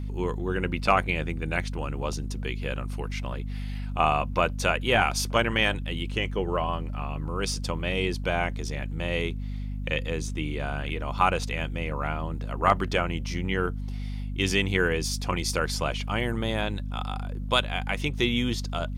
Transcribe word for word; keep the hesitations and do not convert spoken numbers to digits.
we're, we're going to be talking, I think the next one wasn't a big hit, unfortunately. Uh, but uh, yeah, Spider-Man, you can't go wrong. Uh, Marissa Tomei is back as Aunt May, as the uh, you know hottest Aunt May around. Uh, Robert Downey Junior is in here as Tony Stark slash Iron Man. Uh, but I think they used a,